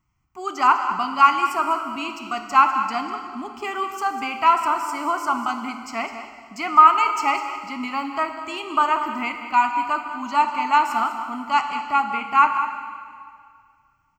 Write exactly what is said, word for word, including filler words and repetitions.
पूजा बंगाली सभक बीच बच्चाक जन्म मुख्य रूपसँ बेटासँ सेहो सम्बन्धित छै, जे मानैत छथि जे निरन्तर तीन बरख धरि कार्तिकक पूजा कयलासँ हुनका एकटा बेटाक